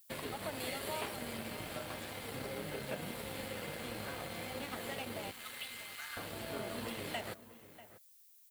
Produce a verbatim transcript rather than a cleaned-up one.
ก็คนนี้แล้วก็นี่ค่ะเสื้อแดงๆแต่